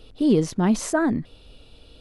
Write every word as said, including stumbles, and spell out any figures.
He is my son.